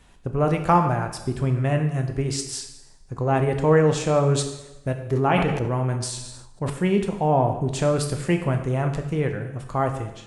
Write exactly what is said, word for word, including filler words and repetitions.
The bloody combats between men and beasts, the gladiatorial shows that delighted the Romans, were free to all who chose to frequent the amphitheater of Carthage.